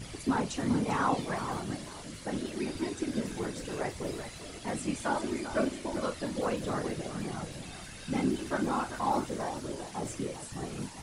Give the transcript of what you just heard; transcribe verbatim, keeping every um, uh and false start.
It's my turn now, Ram. But he repented his words directly, as he saw the reproachful look the boy darted at him. Then he forgot all directly, as he explained.